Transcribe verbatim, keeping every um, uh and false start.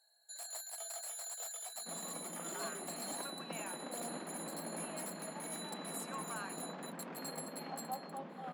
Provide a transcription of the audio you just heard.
Uma mulher. Esse homem.